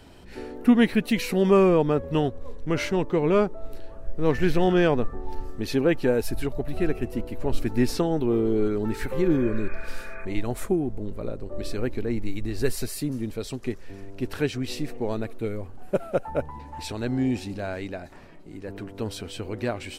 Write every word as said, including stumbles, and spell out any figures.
Tous mes critiques sont morts maintenant. Moi je suis encore là, alors je les emmerde. Mais c'est vrai que c'est toujours compliqué la critique. Quelquefois on se fait descendre, euh, on est furieux, on est... mais il en faut. Bon voilà. Donc, mais c'est vrai que là il, il les assassine d'une façon qui est, qui est très jouissive pour un acteur. Il s'en amuse, il a, il a, il a tout le temps ce, ce regard justement.